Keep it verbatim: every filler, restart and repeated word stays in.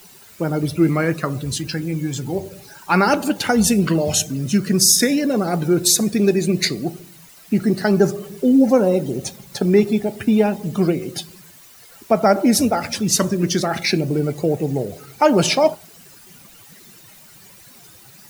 when I was doing my accountancy training years ago. An advertising gloss means you can say in an advert something that isn't true. You can kind of over-egg it to make it appear great. But that isn't actually something which is actionable in a court of law. I was shocked.